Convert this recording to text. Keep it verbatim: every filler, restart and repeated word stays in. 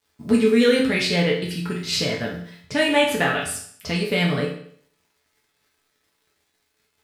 We'd really appreciate it if you could share them. Tell your mates about us. Tell your family.